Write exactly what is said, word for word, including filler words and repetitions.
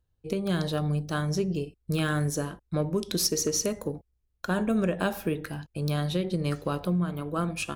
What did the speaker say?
egi enyanja Mwitanzige nyanja Mobutu Sese Seko kandi omuri Africa enyanja egi nekwata omwanya gwa mushana.